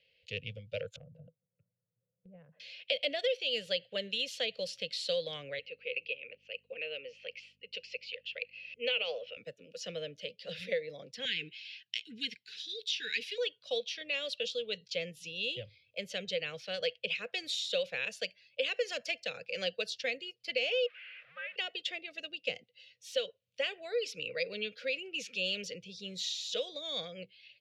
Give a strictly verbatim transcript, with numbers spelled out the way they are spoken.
get even better content. Yeah. And another thing is like when these cycles take so long, right, to create a game, it's like one of them is like, it took six years, right? Not all of them, but some of them take a very long time. With culture, I feel like culture now, especially with Gen Z yeah. and some Gen Alpha, like it happens so fast. Like it happens on TikTok and like what's trendy today might not be trendy over the weekend. So that worries me, right? When you're creating these games and taking so long,